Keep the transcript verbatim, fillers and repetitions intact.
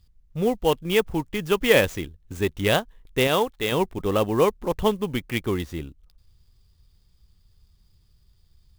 মোৰ পত্নীয়ে ফূৰ্তিত জঁপিয়াই আছিল যেতিয়া তেওঁ তেওঁৰ পুতলাবোৰৰ প্ৰথমটো বিক্ৰী কৰিছিল।